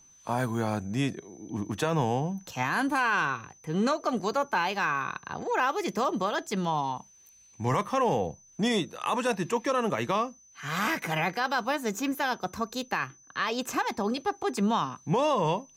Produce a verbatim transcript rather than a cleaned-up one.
아이고야, 니 웃잖아. 괜찮다. 등록금 굳었다 아이가. 우리 아버지 돈 벌었지 뭐. 뭐라 카노? 니 아버지한테 쫓겨나는 거 아이가? 아, 그럴까봐 벌써 짐 싸갖고 토끼 있다. 아, 이참에 독립해보지 뭐. 뭐?